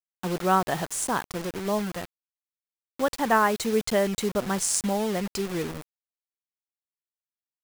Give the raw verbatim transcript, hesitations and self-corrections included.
I would rather have sat a little longer. What had I to return to but my small empty room?